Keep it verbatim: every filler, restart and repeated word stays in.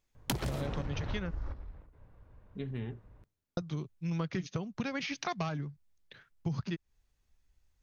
atualmente aqui, né? Uhum. Numa questão puramente de trabalho. Porque